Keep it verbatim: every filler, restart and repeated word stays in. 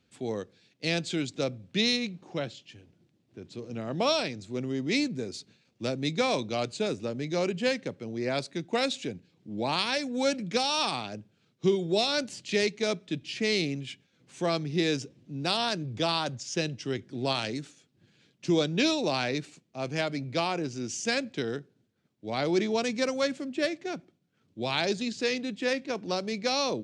for answers the big question that's in our minds when we read this. Let me go. God says, let me go to Jacob. And we ask a question. Why would God, who wants Jacob to change from his non-God-centric life to a new life of having God as his center, why would he want to get away from Jacob? Why is he saying to Jacob, let me go?